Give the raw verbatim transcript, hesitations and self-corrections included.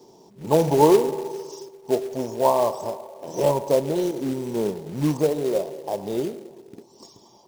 nombreux pour pouvoir réentamer une nouvelle année